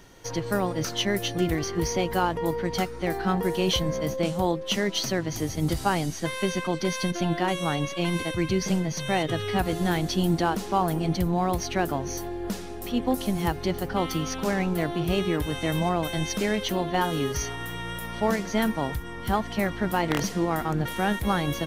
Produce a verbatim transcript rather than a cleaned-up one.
Deferral is church leaders who say God will protect their congregations as they hold church services in defiance of physical distancing guidelines aimed at reducing the spread of COVID nineteen. Falling into moral struggles. People can have difficulty squaring their behavior with their moral and spiritual values. For example, healthcare providers who are on the front lines of